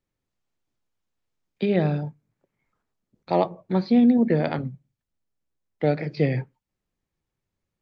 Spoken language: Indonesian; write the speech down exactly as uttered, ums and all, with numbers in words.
Iya. Kalau Masnya ini udah anu, udah kerja ya?